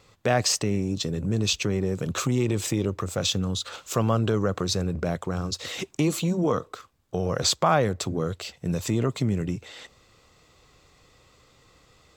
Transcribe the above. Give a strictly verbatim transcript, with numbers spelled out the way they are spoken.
backstage and administrative and creative theater professionals from underrepresented backgrounds. If you work or aspire to work in the theater community,